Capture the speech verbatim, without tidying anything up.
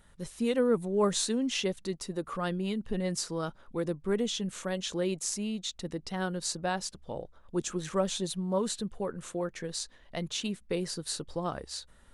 The theater of war soon shifted to the Crimean Peninsula, where the British and French laid siege to the town of Sebastopol, which was Russia's most important fortress and chief base of supplies.